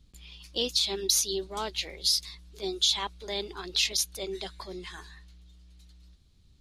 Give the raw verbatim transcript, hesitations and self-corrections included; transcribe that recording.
H. M. C. Rogers, then chaplain on Tristan da Cunha.